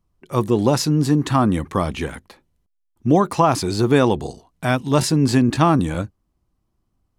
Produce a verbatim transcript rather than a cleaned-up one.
of the Lessons in Tanya project. More classes available at lessons in tanya